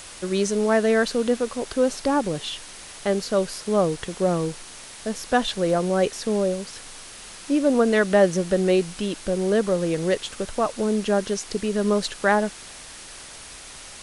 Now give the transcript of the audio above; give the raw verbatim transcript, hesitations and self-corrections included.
the reason why they are so difficult to establish, and so slow to grow, especially on light soils, even when their beds have been made deep and liberally enriched with what one judges to be the most gratif-